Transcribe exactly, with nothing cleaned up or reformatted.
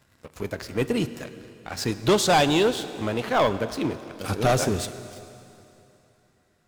Fue taximetrista. Hace dos años manejaba un taxímetro. Hasta hace dos años.